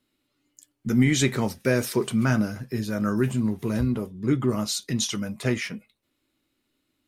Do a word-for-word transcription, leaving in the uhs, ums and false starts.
The music of Barefoot Manor is an original blend of bluegrass instrumentation.